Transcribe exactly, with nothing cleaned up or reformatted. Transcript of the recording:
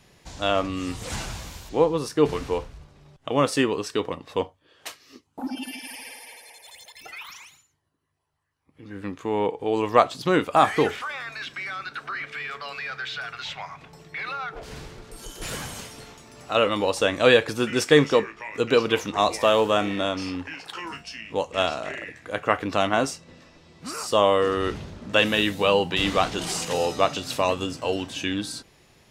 Um, what was the skill point for? I want to see what the skill point was for. Moving for all of Ratchet's move. Ah, cool. Your friend is beyond the debris field on the other side of the swamp. Good luck. I don't remember what I was saying. Oh yeah, because this game's got a bit of a different art style than um, what uh, A Crack in Time has. So they may well be Ratchet's or Ratchet's father's old shoes.